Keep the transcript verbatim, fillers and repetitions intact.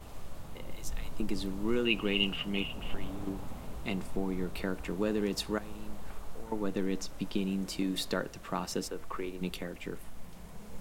is, I think is really great information for you and for your character, whether it's writing or whether it's beginning to start the process of creating a character